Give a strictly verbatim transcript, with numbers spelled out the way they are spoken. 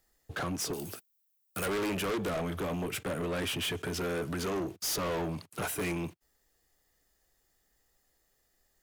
cancelled. And I really enjoyed that, and we've got a much better relationship as a result. So I think